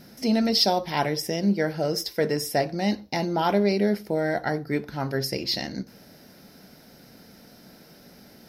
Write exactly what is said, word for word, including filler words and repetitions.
Stina Michelle Patterson, your host for this segment and moderator for our group conversation.